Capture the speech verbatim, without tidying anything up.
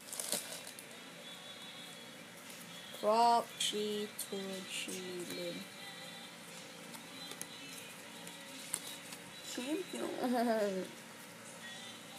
Drop G to G lên. Champion.